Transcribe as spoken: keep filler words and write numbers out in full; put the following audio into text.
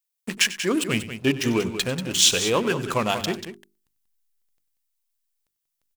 Excuse me, did you intend to sail in the Carnatic?